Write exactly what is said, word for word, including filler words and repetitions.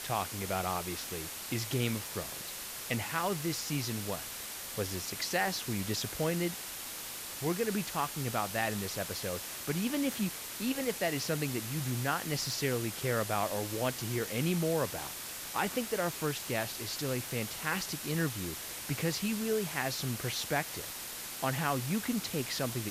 talking about, obviously, is Game of Thrones and how this season went. Was it a success? Were you disappointed? We're going to be talking about that in this episode. But even if you, even if that is something that you do not necessarily care about or want to hear any more about, I think that our first guest is still a fantastic interview because he really has some perspective on how you can take something that